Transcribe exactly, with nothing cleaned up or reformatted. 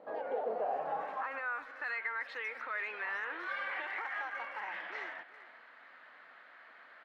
I know, pathetic. I'm actually recording this.